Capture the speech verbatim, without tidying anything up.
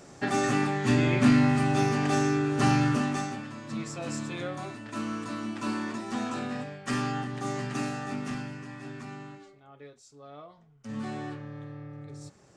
G sus two. Now do it slow.